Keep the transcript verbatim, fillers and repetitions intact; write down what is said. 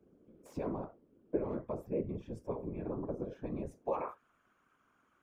Тема: роль посредничества в мирном разрешении споров.